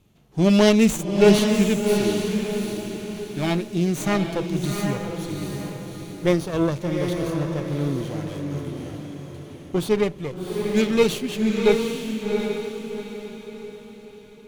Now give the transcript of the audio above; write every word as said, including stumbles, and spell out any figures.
humanistleştirip yani insan tapıcısı yapıp seviyor. Ben Allah'tan başkasına tapınılmayacağım. O sebeple Birleşmiş Milletler